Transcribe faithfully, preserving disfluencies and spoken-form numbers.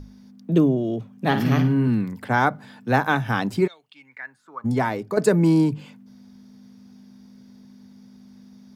ดูนะคะอืมครับและอาหารที่เรากินกันส่วนใหญ่ก็จะมี